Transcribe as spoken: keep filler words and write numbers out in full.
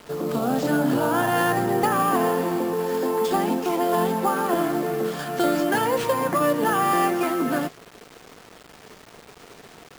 Push on harder and I drank it like wine. Those nights they were like and